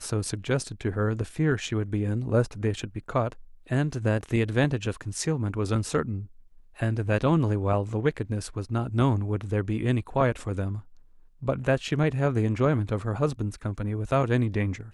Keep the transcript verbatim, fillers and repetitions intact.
so suggested to her the fear she would be in lest they should be caught, and that the advantage of concealment was uncertain, and that only while the wickedness was not known would there be any quiet for them, but that she might have the enjoyment of her husband's company without any danger.